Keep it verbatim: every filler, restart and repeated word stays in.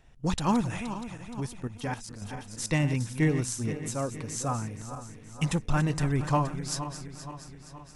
What are they? Whispered Jaska, standing fearlessly at Sarka's side. Interplanetary cars.